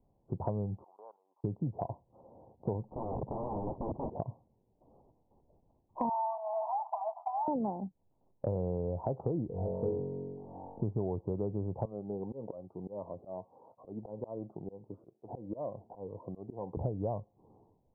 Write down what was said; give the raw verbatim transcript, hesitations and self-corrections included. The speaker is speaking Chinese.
是他们苦练的一些技巧，做做做的一些技巧。哦，还怀呢？呃，还可以，还可以。就是我觉得，就是他们那个面馆煮面好像和一般家里煮面就是不太一样，它有很多地方不太一样。